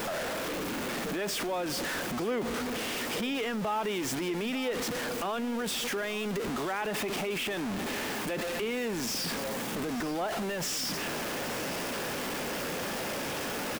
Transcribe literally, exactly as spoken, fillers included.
This was Gloop. He embodies the immediate, unrestrained gratification that is the gluttonous